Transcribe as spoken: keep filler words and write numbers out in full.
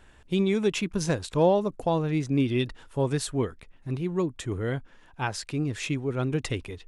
He knew that she possessed all the qualities needed for this work, and he wrote to her, asking if she would undertake it.